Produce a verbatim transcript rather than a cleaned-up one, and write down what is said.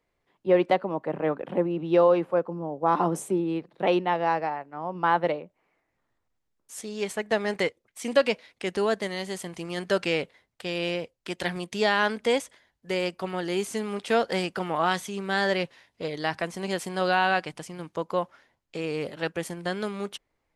Y ahorita como que re- revivió y fue como, wow, sí, Reina Gaga, ¿no? Madre. Sí, exactamente. Siento que, que tú vas a tener ese sentimiento que, que, que transmitía antes de, como le dicen mucho, eh, como, ah, sí, madre, eh, las canciones que está haciendo Gaga, que está haciendo un poco, eh, representando mucho.